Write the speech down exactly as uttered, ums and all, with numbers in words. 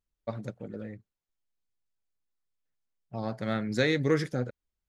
لوحدك ولا ده ايه؟ اه تمام، زي بروجكت